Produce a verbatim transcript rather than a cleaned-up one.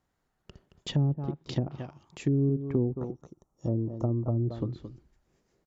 Chia Tee Chiak, Chew Joo Chiat and Tan Ban Soon